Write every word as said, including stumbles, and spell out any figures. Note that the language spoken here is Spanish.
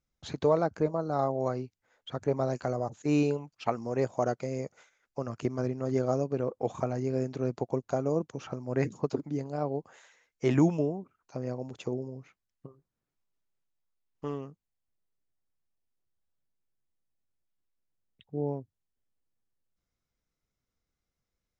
Si toda la crema la hago ahí. O sea, crema de calabacín, salmorejo, ahora que, bueno, aquí en Madrid no ha llegado, pero ojalá llegue dentro de poco el calor, pues salmorejo también hago. El hummus, también hago mucho hummus. Mm. Wow.